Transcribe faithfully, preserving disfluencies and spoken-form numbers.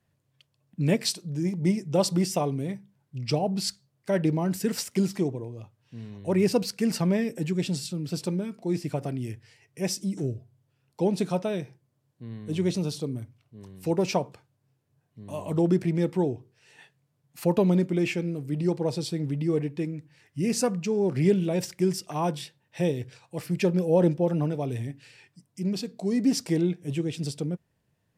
Next दस बीस साल में जॉब्स का डिमांड सिर्फ स्किल्स के ऊपर होगा। hmm. और ये सब स्किल्स हमें एजुकेशन सिस्टम सिस्टम में कोई सिखाता नहीं है। एस ई ओ कौन सिखाता है एजुकेशन सिस्टम में? Photoshop, Adobe premiere pro, photo manipulation, video processing, video editing, ये सब जो रियल लाइफ स्किल्स आज है और फ्यूचर में और इम्पोर्टेंट होने वाले हैं, इनमें से कोई भी स्किल एजुकेशन सिस्टम में